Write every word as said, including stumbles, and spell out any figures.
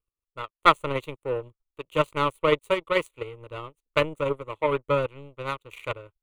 That fascinating form, that just now swayed so gracefully in the dance, bends over the horrid burden without a shudder.